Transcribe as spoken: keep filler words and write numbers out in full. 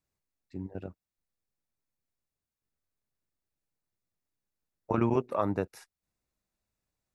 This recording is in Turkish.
Dinlerim. Hollywood Undead.